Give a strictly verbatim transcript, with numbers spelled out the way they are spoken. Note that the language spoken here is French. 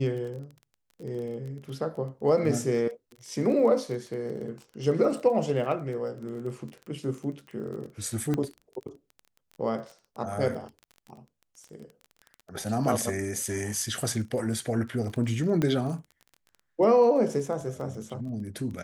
et, et tout ça, quoi. Ouais, mais Ouais. c'est. Sinon, ouais, c'est, c'est... j'aime bien le sport en général, mais ouais, le, le foot, plus le foot que Plus le foot. autre chose. Ouais. Ah Après, ouais. bah, voilà, c'est Ah bah, c'est c'est normal, pas vraiment. c'est, c'est, c'est- je crois que c'est le, po- le sport le plus répandu du monde déjà, hein. Ouais, ouais, ouais, c'est ça, c'est ça, c'est Du ça. monde et tout. Bah,